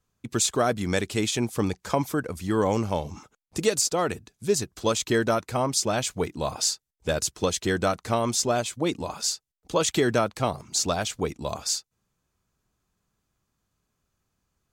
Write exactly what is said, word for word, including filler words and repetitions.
We prescribe you medication from the comfort of your own home. To get started, visit plushcare.com slash weight loss. That's plushcare.com slash weight loss. plushcare.com slash weight loss.